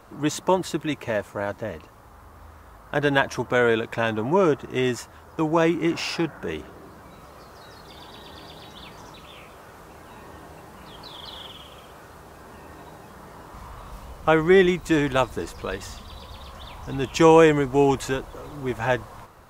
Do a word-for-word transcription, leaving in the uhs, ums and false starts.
responsibly care for our dead. And a natural burial at Clarendon Wood is the way it should be. I really do love this place, and the joy and rewards that we've had